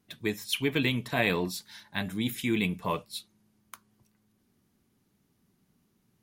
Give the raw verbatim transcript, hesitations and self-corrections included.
with swivelling tails and refueling pods.